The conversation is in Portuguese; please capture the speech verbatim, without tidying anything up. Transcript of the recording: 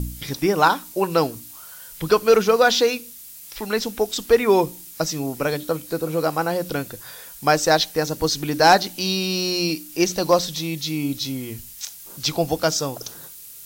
perder lá ou não? Porque o primeiro jogo eu achei o Fluminense um pouco superior. Assim, o Bragantino estava tentando jogar mais na retranca. Mas você acha que tem essa possibilidade? E esse negócio de, de, de, de convocação,